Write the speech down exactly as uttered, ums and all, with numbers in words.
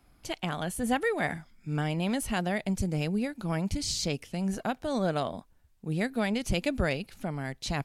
to Alice is Everywhere. My name is Heather, and today we are going to shake things up a little. We are going to take a break from our chapter